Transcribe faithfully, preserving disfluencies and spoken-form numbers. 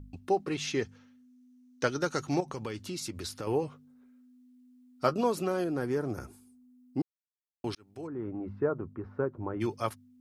поприще, тогда как мог обойтись и без того. Одно знаю, наверное, уже более не сяду писать мою авторскую